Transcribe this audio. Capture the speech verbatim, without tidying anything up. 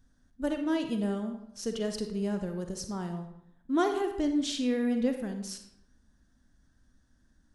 But it might, you know, suggested the other with a smile. Might have been sheer indifference.